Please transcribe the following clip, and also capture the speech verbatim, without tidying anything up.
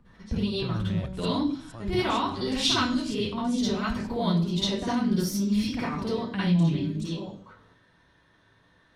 prima tutto, però lasciando che ogni giornata conti, cioè dando significato ai momenti.